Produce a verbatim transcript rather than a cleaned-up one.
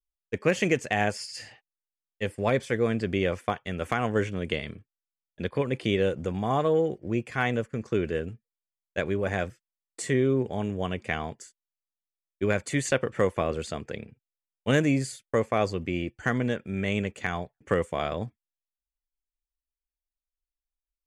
the question gets asked if wipes are going to be a fi- in the final version of the game. And to quote Nikita, the model, we kind of concluded that we will have two on one account. We will have two separate profiles or something. One of these profiles will be permanent main account profile.